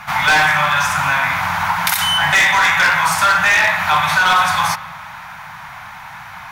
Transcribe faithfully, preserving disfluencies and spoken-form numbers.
ఇలాంటి రోజు వస్తుందని. అంటే ఇప్పుడు ఇక్కడికి వస్తుంటే కమిషనర్ ఆఫీస్కి వస్తుంది